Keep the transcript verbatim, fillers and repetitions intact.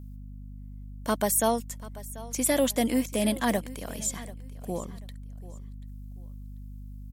Papa Salt, sisarusten yhteinen adoptioisä, kuollut.